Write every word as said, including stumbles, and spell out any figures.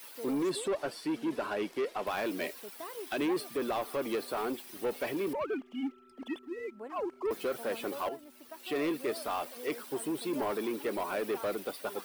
उन्नीस सौ अस्सी की दहाई के अवाइल में अनीस दिलाफर यसांज वो पहली मॉडल की कोचर फैशन हाउस शनेल के साथ एक खुसूसी मॉडलिंग के मुआहदे पर दस्तखत